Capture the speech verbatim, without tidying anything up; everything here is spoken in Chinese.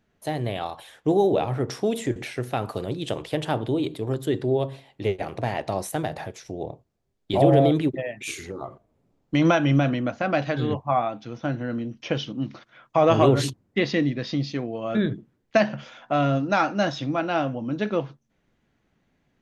在内啊。如果我要是出去吃饭，可能一整天差不多，也就是最多两百到三百泰铢，也就人哦，民币五十了。明白明白明白，三百泰铢的嗯，话折算成人民确实，嗯，好的好的，五六十。谢谢你的信息，我嗯，但呃那那行吧，那我们这个